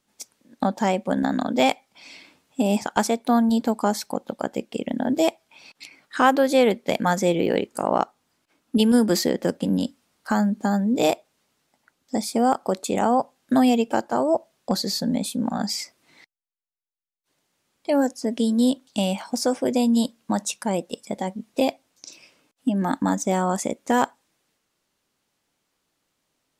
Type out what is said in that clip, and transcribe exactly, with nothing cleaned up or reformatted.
のタイプなので、えー、アセトンに溶かすことができるので、ハードジェルで混ぜるよりかは、リムーブするときに簡単で、私はこちらをのやり方をおすすめします。では次に、えー、細筆に持ち替えていただいて、今混ぜ合わせた